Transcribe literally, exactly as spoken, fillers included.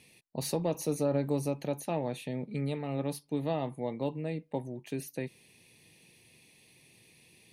"Osoba Cezarego zatracała się i niemal rozpływała w łagodnej, powłóczystej